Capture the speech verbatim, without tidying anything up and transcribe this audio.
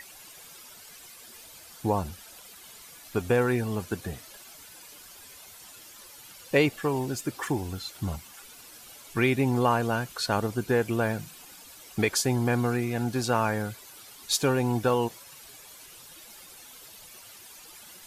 one. The Burial of the Dead. April is the cruelest month, breeding lilacs out of the dead land, mixing memory and desire, stirring dull